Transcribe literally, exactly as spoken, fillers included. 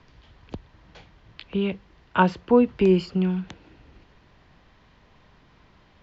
а спой песню